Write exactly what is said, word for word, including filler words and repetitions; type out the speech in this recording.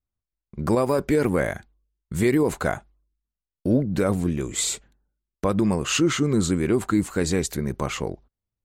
Глава первая. Веревка. «Удавлюсь», — подумал Шишин и за веревкой в хозяйственный пошел.